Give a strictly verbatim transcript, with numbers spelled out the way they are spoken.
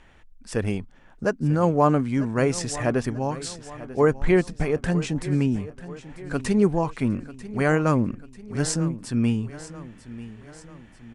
said he. "Let no one of you raise his head as he walks, or appear to pay attention to me. Continue walking. We are alone. Listen to me."